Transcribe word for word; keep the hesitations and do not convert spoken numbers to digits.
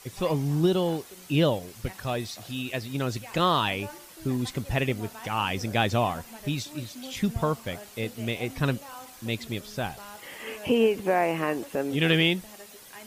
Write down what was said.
I feel a little ill because he, as you know, as a guy who's competitive with guys, and guys are, he's he's too perfect. It it kind of makes me upset. He is very handsome. You know what I mean?